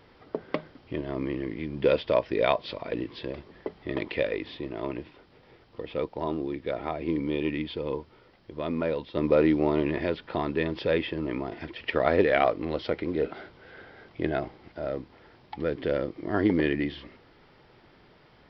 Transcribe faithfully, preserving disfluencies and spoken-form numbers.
You know, I mean, you can dust off the outside. It's a, in a case, you know, and if, of course, Oklahoma, we've got high humidity, so if I mailed somebody one and it has condensation, they might have to try it out unless I can get, you know, uh, but uh, our humidity's